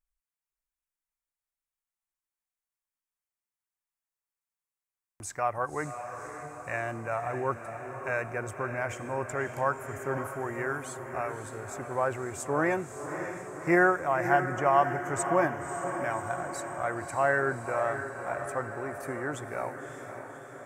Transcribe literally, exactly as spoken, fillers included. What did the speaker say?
I'm Scott Hartwig, and uh, I worked at Gettysburg National Military Park for thirty-four years. I was a supervisory historian. Here, I had the job that Chris Gwynn now has. I retired, uh, it's hard to believe, two years ago.